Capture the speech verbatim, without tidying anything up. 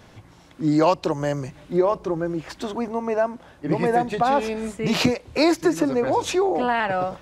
Y otro meme, y otro meme. Y estos güeyes no me dan, no me dan paz. Sí. Dije, este sí, es el negocio. Claro.